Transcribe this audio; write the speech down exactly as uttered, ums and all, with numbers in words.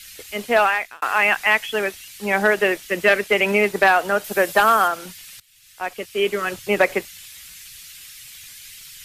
until I, I actually was, you know, heard the, the devastating news about Notre Dame uh, Cathedral and you know, like